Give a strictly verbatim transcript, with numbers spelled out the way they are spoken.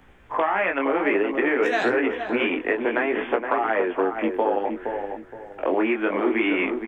cry in the movie. They do. It's really sweet. It's a nice surprise where people leave the movie